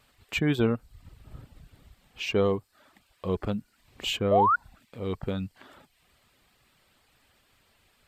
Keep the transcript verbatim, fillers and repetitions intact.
chooser, show, open, show, open,